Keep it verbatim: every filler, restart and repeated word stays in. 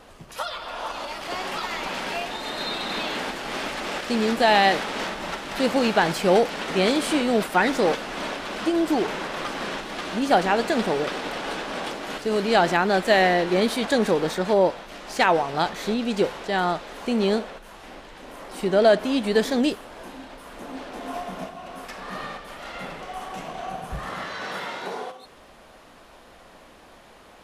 丁宁在最后一板球连续用反手盯住李晓霞的正手位，最后李晓霞呢在连续正手的时候下网了，十一比九，这样丁宁取得了第一局的胜利。